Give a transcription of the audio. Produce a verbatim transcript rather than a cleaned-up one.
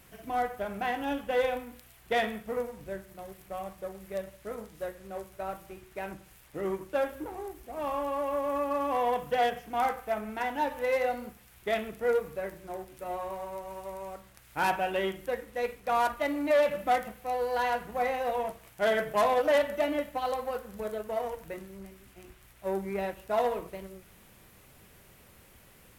Smart a man as them can prove there's no God. Oh yes, prove there's no God. He can prove there's no God. As smart a man as him can prove there's no God. I believe there's a God and is merciful as well. Her boy lived and his followers would have all been, oh yes, all been